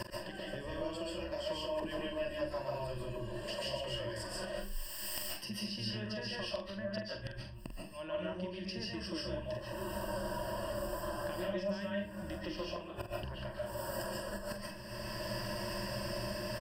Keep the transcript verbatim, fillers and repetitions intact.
এবার বছরের কাছে পরিমাণে থাকা আমাদের জন্য সমস্যা হয়ে গেছে। স্থিতিশীল রয়েছে সব ধরনের ম্যাচে মৌলানা কি মিলছে দুশোর মধ্যে কামিজ নাই দ্বিতীয় ঢাকা।